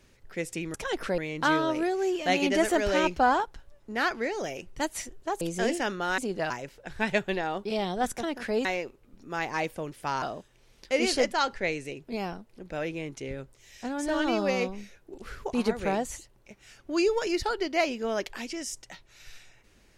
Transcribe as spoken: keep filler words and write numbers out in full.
Christy, kind of crazy and Julie. Oh, really? I like, mean, it doesn't, doesn't really, pop up? Not really. That's that's easy. At least on my life. I don't know. Yeah, that's kind of crazy. my, my iPhone five. Oh. It is, should, it's all crazy. Yeah. What are you going to do? I don't so know. So anyway, who Be are depressed? We? Well, you, what you told today, you go like, I just,